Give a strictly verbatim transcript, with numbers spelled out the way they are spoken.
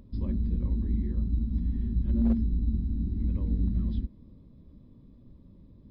selected over here, and then